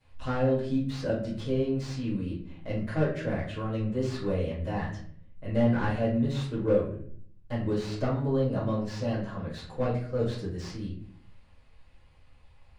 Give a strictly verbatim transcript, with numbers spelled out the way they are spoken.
piled heaps of decaying seaweed, and cart tracks running this way and that, and then I had missed the road, and was stumbling among sand hummocks quite close to the sea.